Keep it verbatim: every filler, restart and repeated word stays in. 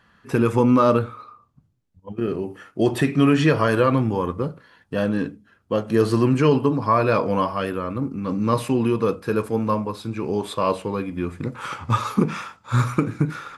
Telefonlar. Abi, o, o teknolojiye hayranım bu arada. Yani bak, yazılımcı oldum, hala ona hayranım. Na- nasıl oluyor da telefondan basınca o sağa sola gidiyor filan.